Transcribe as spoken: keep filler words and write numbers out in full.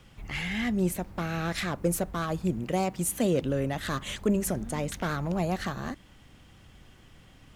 อามีสปาค่ะเป็นสปาหินแร่พิเศษเลยนะคะคุณหญิงสนใจสปาบ้างไหมอะคะ